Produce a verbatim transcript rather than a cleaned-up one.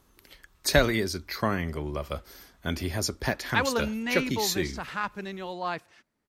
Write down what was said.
Telly is a triangle lover, and he has a pet hamster, Chucky Sue. I will enable this to happen in your life.